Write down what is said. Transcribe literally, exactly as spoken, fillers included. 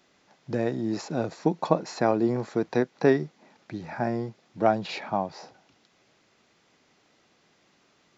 there is a food court selling Fritada behind Branch's house